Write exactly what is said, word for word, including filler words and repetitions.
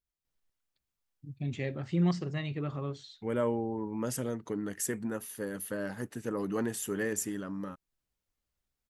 ما كانش هيبقى في مصر تاني كده خلاص. ولو مثلا كنا كسبنا في في حتة العدوان الثلاثي، لما